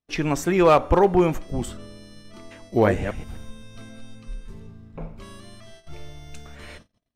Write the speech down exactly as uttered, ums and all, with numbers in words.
чернослива. Пробуем вкус. Ой.